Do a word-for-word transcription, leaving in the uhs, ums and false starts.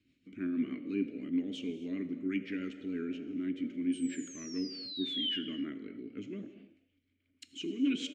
Paramount label, and also a lot of the great jazz players of the nineteen twenties in Chicago were featured on that label as well. So we're going to